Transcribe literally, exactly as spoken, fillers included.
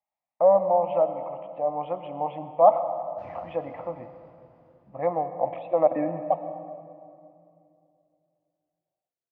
immangeable. Mais quand je te dis immangeable, j'ai mangé une part, j'ai cru que j'allais crever. Vraiment. En plus, il en avait une part.